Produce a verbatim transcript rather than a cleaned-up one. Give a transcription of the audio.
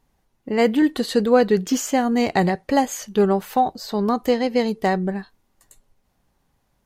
L'adulte se doit de discerner à la place de l'enfant son intérêt véritable.